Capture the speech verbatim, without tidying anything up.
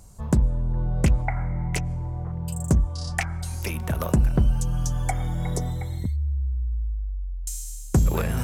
Vida loca. When